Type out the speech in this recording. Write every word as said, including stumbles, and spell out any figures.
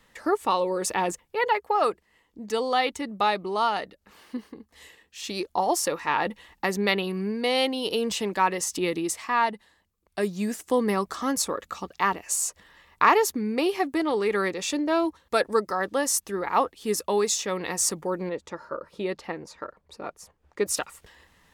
her followers as, and I quote, delighted by blood. She also had, as many, many ancient goddess deities had, a youthful male consort called Attis. Attis may have been a later addition, though, but regardless, throughout, he is always shown as subordinate to her. He attends her, so that's good stuff.